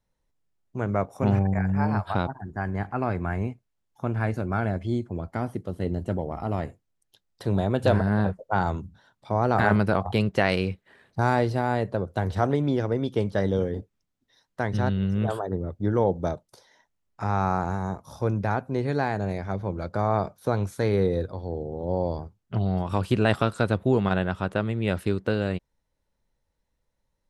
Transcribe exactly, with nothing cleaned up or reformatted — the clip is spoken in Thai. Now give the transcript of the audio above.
เหมือนแบบคอ๋อนไทยอะถ้าถามครับว่าอาหารจานเนี้ยอร่อยไหมคนไทยส่วนมากเลยอะพี่ผมว่าเก้าสิบเปอร์เซ็นต์นั้นจะบอกว่าอร่อยถึงแม้มันอ่จะไม่อร่อยก็าตามเพราะว่าเราอาจอ่ามันจะออกเกรงใจใช่ใช่แต่แบบต่างชาติไม่มีครับไม่มีเกรงใจเลยต่างอืชาติที่หมายมถึงแบบยุโรปแบบอ่าคนดัตช์เนเธอร์แลนด์อะไรครับผมแล้วก็ฝรั่งเศสโอ้โหอ๋อเขาคิดอะไรเขาก็จะพูดออกมาเลยนะเขาจะไม่มีแบบฟิลเตอร์อะไร